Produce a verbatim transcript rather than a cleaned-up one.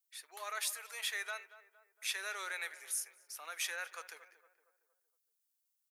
İşte bu araştırdığın şeyden bir şeyler öğrenebilirsin. Sana bir şeyler katabilir.